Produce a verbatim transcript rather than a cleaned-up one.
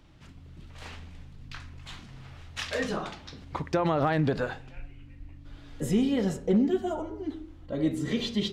Alter! Guck da mal rein, bitte. Seht ihr das Ende da unten? Da geht's richtig